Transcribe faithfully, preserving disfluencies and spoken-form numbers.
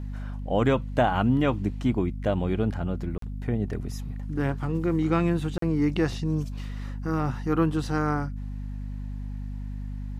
어렵다, 압력 느끼고 있다, 뭐 이런 단어들로 표현이 되고 있습니다. 네, 방금 이강윤 소장이 얘기하신 어, 여론조사